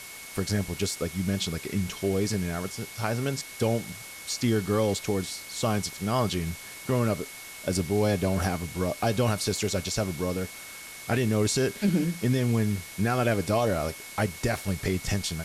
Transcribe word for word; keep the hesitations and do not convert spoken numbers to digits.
For example, just like you mentioned, like in toys and in advertisements, don't steer girls towards science and technology. And growing up as a boy, I don't have a bro. I don't have sisters. I just have a brother. I didn't notice it. Mm-hmm. And then when, now that I have a daughter, I like, I definitely pay attention.